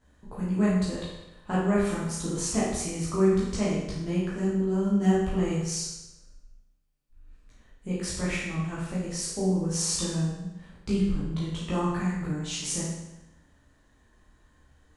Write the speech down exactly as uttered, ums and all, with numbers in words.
When you entered, had reference to the steps he is going to take to make them learn their place. The expression on her face, always stern, deepened into dark anger as she said,